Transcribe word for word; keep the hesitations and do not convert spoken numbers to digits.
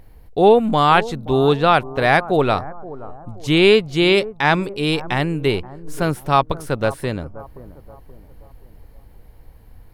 ओह् मार्च दो ज्हार त्रै कोला जे जे एम ए एन दे संस्थापक सदस्य न।